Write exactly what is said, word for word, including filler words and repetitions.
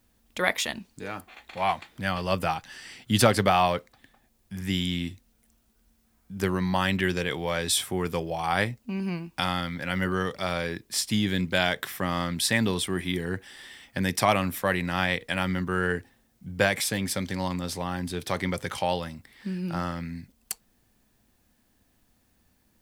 direction. Yeah. Wow. No, I love that. You talked about the the reminder that it was for the why. Mm-hmm. Um, and I remember uh, Steve and Beck from Sandals were here, and they taught on Friday night. And I remember Beck saying something along those lines of talking about the calling. Mm-hmm. Um,